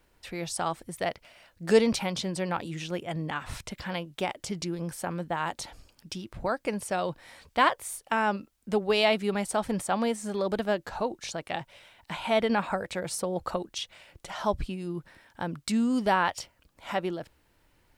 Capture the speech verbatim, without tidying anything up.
for yourself is that good intentions are not usually enough to kind of get to doing some of that deep work. And so that's um, the way I view myself in some ways, as a little bit of a coach, like a, a head and a heart or a soul coach, to help you um, do that heavy lift.